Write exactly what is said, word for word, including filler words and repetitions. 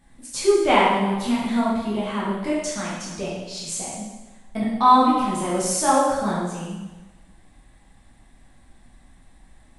"It's too bad that I can't help you to have a good time today," she said, "and all because I was so clumsy."